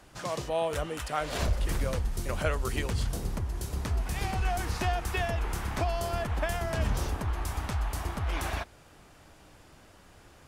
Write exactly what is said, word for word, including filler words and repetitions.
Caught a ball. How many times did the kid go, you know, head over heels? Intercepted. Colin Parrish.